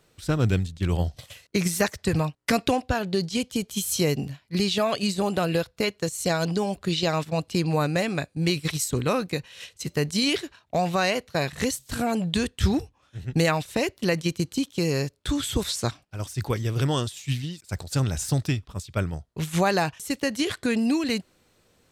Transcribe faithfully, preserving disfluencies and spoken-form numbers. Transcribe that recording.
ça, Madame Didier-Laurent. Exactement. Quand on parle de diététicienne, les gens, ils ont dans leur tête, c'est un nom que j'ai inventé moi-même, maigrissologue, c'est-à-dire on va être restreint de tout, mmh. mais en fait, la diététique, euh, tout sauf ça. Alors c'est quoi ? Il y a vraiment un suivi, ça concerne la santé principalement. Voilà, c'est-à-dire que nous, les